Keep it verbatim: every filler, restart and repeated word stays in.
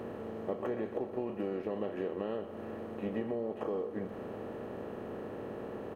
après les propos de Jean-Marc Germain qui démontrent une